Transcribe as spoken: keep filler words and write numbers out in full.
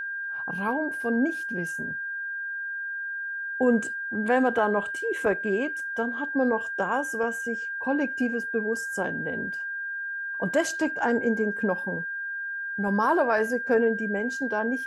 Raum von Nichtwissen. Und wenn man da noch tiefer geht, dann hat man noch das, was sich kollektives Bewusstsein nennt. Und das steckt einem in den Knochen. Normalerweise können die Menschen da nicht